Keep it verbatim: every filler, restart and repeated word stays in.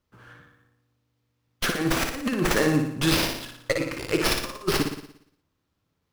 transcendence and just expose